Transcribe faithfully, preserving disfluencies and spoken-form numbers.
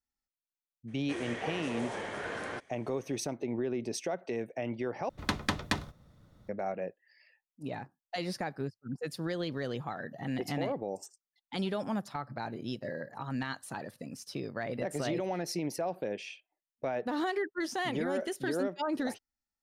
be in pain and go through something really destructive, and you're helping about it. Yeah. I just got goosebumps. It's really, really hard. And it's and horrible. It's, and you don't want to talk about it either on that side of things too, right? Yeah, because like, you don't want to seem selfish, but one hundred percent. You're, you're like, this person's going through